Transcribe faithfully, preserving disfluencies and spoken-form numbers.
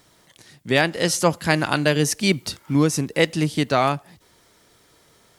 während es doch kein anderes gibt, nur sind etliche da,